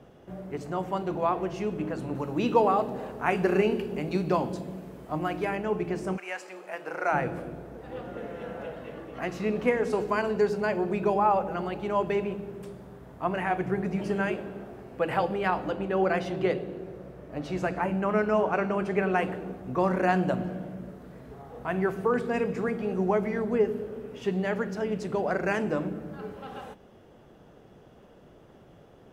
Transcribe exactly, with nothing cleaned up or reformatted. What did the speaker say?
It's no fun to go out with you because when we go out, I drink and you don't. I'm like, yeah, I know, because somebody has to drive. And she didn't care, so finally there's a night where we go out and I'm like, you know what, baby, I'm gonna have a drink with you tonight, but help me out, let me know what I should get. And she's like, I no, no, no, I don't know what you're gonna like. Go random. On your first night of drinking, whoever you're with should never tell you to go a random.